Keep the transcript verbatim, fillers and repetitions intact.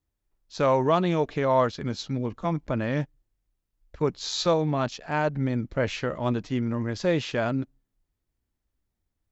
So running O K Rs in a small company puts so much admin pressure on the team and organization